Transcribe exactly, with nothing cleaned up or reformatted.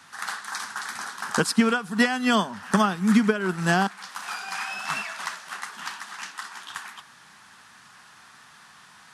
Let's give it up for Daniel. Come on, you can do better than that.